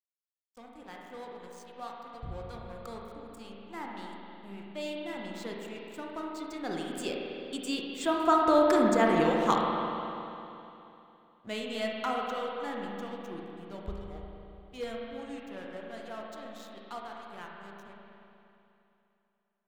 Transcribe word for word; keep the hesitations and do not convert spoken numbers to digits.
总体来说，我们希望这个活动能够促进难民与非难民社区双方之间的理解，以及双方都更加的友好。每一年澳洲难民周主题都不同，便呼吁着人们要正视澳大利亚